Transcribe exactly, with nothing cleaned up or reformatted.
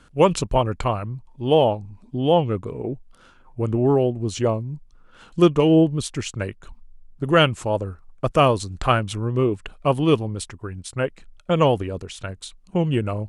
Once upon a time, long, long ago, when the world was young, lived old Mister Snake, the grandfather, a thousand times removed, of little Mister Green Snake, and all the other snakes, whom you know.